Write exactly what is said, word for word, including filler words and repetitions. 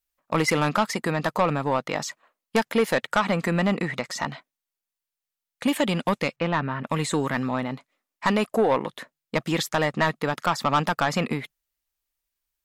oli silloin kaksikymmentäkolmevuotias ja Clifford kaksikymmentäyhdeksän. Cliffordin ote elämään oli suurenmoinen. Hän ei kuollut ja pirstaleet näyttivät kasvavan takaisin yhteen.